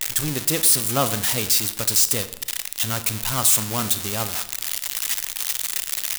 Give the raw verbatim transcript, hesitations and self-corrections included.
Between the depths of love and hate is but a step, and I can pass from one to the other.